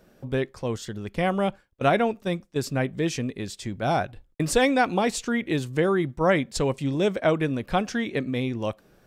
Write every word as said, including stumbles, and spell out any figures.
a bit closer to the camera, but I don't think this night vision is too bad. In saying that, my street is very bright, so if you live out in the country, it may look